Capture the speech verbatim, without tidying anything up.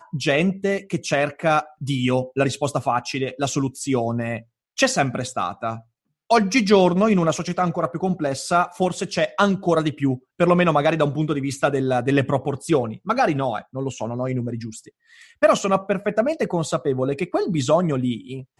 gente che cerca Dio, la risposta facile, la soluzione. C'è sempre stata. Oggigiorno, in una società ancora più complessa, forse c'è ancora di più, perlomeno magari da un punto di vista del, delle proporzioni. Magari no, eh, non lo so, non ho i numeri giusti. Però sono perfettamente consapevole che quel bisogno lì